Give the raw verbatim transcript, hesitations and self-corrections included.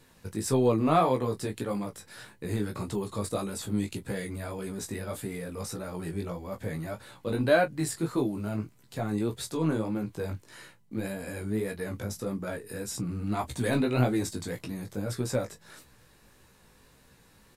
i Solna, och då tycker de att huvudkontoret kostar alldeles för mycket pengar och investerar fel och sådär, och vi vill ha våra pengar. Och den där diskussionen kan ju uppstå nu om inte vdn Per Strömberg snabbt vänder den här vinstutvecklingen, utan jag skulle säga att